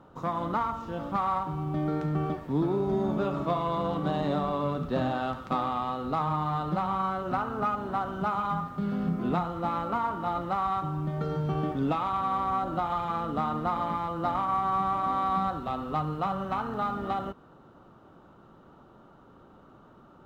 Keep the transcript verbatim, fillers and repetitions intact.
בכל נפשך ובכל מאודך לה לה לה לה לה לה לה לה לה לה לה לה לה לה לה לה לה לה לה לה